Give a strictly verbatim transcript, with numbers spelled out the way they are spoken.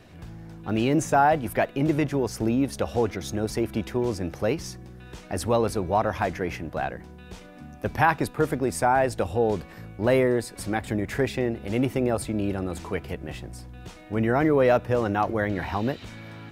On the inside, you've got individual sleeves to hold your snow safety tools in place, as well as a water hydration bladder. The pack is perfectly sized to hold layers, some extra nutrition, and anything else you need on those quick hit missions. When you're on your way uphill and not wearing your helmet,